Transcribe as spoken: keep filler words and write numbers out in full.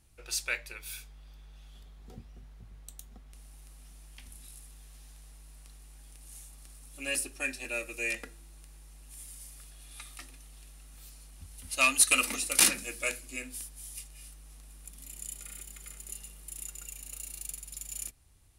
perspective. And there's the print head over there. So I'm just going to push that print head back again.